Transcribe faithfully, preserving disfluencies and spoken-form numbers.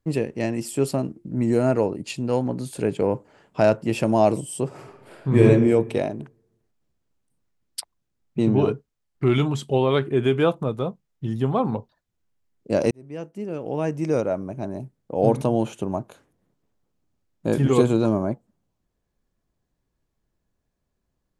İnce yani istiyorsan milyoner ol. İçinde olmadığı sürece o hayat yaşama arzusu Hı bir hı. önemi yok yani. Bu Bilmiyorum. bölüm olarak edebiyat neden? İlgin var mı? Ya edebiyat değil, olay dil öğrenmek hani. Hı. Ortam oluşturmak. Ve Dil, ücret öğ- ödememek.